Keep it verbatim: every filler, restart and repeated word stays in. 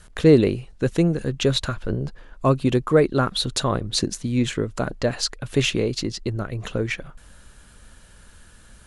Clearly, the thing that had just happened argued a great lapse of time since the user of that desk officiated in that enclosure.